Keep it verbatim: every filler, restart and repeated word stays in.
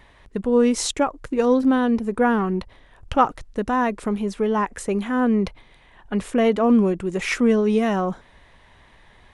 The boy struck the old man to the ground, plucked the bag from his relaxing hand, and fled onward with a shrill yell.